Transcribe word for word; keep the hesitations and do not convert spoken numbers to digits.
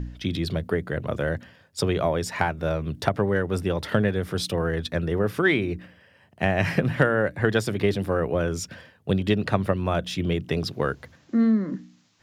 Gigi's my great-grandmother, so we always had them. Tupperware was the alternative for storage, and they were free. And her her justification for it was, when you didn't come from much, you made things work. Mm.